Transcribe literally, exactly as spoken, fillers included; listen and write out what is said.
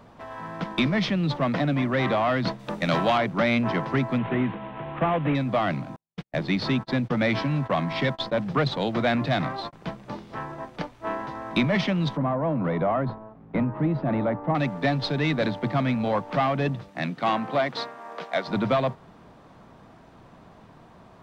Emissions from enemy radars in a wide range of frequencies crowd the environment as he seeks information from ships that bristle with antennas. Emissions from our own radars increase an electronic density that is becoming more crowded and complex as the development